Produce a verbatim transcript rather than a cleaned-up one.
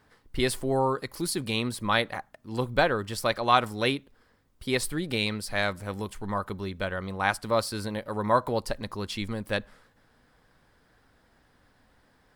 P S four exclusive games might look better, just like a lot of late P S three games have, have looked remarkably better. I mean, Last of Us is an, a remarkable technical achievement that